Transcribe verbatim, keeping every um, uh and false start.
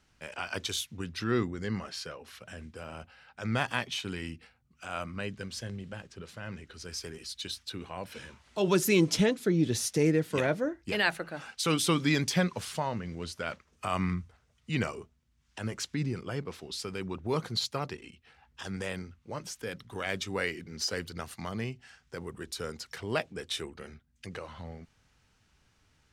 I, I just withdrew within myself, and uh, and that actually uh, made them send me back to the family because they said it's just too hard for him. Oh, was the intent for you to stay there forever? Yeah, yeah. In Africa. So, so the intent of farming was that, um, you know, an expedient labor force. So they would work and study, and then once they'd graduated and saved enough money, they would return to collect their children and go home.